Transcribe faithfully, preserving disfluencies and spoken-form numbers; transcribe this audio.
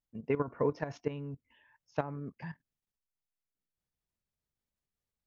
They were protesting some